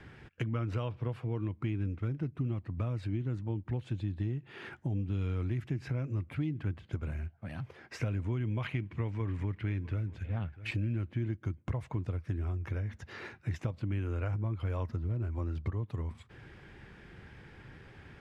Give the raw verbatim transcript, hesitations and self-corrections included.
Ik ben zelf prof geworden op eenentwintig. Toen had de Belgische Wereldbond plots het idee om de leeftijdsgrens naar tweeëntwintig te brengen. Oh ja? Stel je voor, je mag geen prof worden voor tweeëntwintig. Ja. Als je nu natuurlijk het profcontract in je hand krijgt, en je stapt ermee naar de rechtbank, ga je altijd winnen, want het is broodroof.